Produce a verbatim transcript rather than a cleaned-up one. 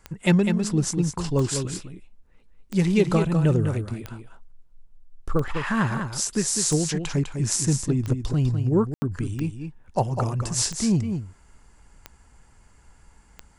Emmon was listening closely, yet he had got another idea. Perhaps this soldier type is simply the plain worker bee, all gone to sting.